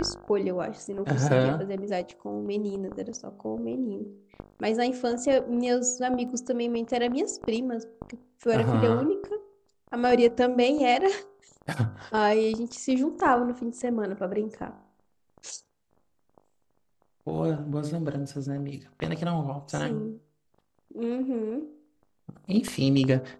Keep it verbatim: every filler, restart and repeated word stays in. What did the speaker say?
escolha, eu acho, assim, não conseguia uhum. fazer amizade com meninas, era só com meninos. Mas na infância, meus amigos também eram minhas primas, porque eu era uhum. filha única, a maioria também era. Aí a gente se juntava no fim de semana pra brincar. Boa, boas lembranças, né, amiga? Pena que não volta, né? Sim. Uhum. Enfim, amiga,